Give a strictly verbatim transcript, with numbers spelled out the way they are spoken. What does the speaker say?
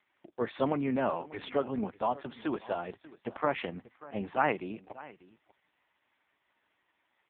or someone you know is struggling with thoughts of suicide, depression, anxiety,